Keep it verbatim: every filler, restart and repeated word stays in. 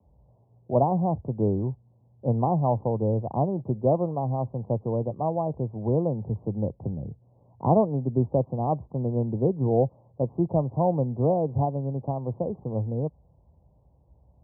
What I have to do in my household is I need to govern my house in such a way that my wife is willing to submit to me. I don't need to be such an obstinate individual that she comes home and dreads having any conversation with me.